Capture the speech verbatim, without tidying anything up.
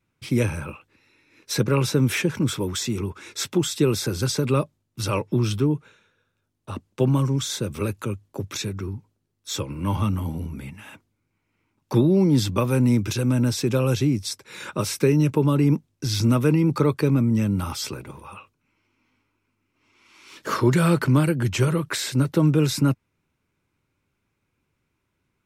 Jehel. Sebral jsem všechnu svou sílu, spustil se ze sedla, vzal uzdu a pomalu se vlekl kupředu, co noha nohou mine. Kůň zbavený břemene si dal říct a stejně pomalým znaveným krokem mě následoval. Chudák Mark Jorrocks na tom byl snad